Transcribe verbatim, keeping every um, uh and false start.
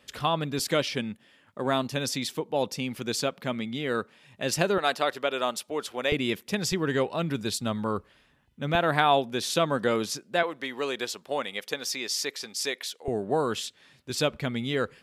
common discussion around Tennessee's football team for this upcoming year. As Heather and I talked about it on Sports one eighty, if Tennessee were to go under this number, no matter how this summer goes, that would be really disappointing. If Tennessee is six and six or worse this upcoming year,